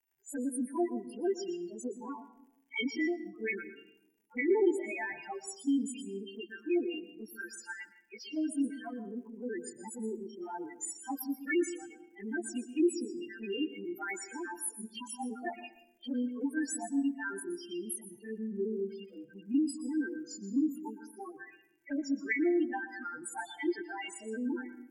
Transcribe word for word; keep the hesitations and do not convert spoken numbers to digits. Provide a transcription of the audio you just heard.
So it's important your team does it well. Enter Grammarly. Grammarly's A I helps teams communicate clearly the first time. It shows you how to make words resonate with your audience, helps with brainstorming, and lets you instantly create and revise drafts with just one click. Join over seventy thousand teams and thirty million people who use Grammarly to move work forward. Go to Grammarly dot com slash enterprise to learn more.